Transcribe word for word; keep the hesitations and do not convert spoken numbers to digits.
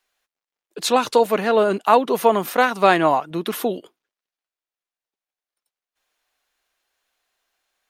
It slachtoffer helle in auto fan in frachtwein ôf, doe't er foel.